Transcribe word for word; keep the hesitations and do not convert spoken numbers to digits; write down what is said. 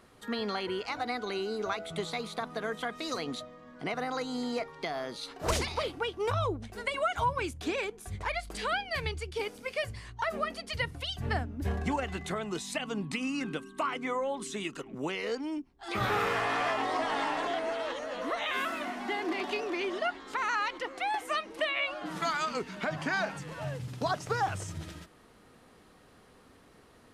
This mean lady evidently likes to say stuff that hurts our feelings. And evidently it does. Wait, wait, wait, no! They weren't always kids. I just turned them into kids because I wanted to defeat them. You had to turn the seven D into five-year-olds so you could win? They're making me look bad. Do something! Uh, hey, kids! Watch this!